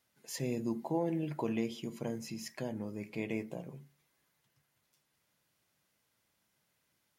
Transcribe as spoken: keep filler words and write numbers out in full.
Se educó en el Colegio Franciscano de Querétaro.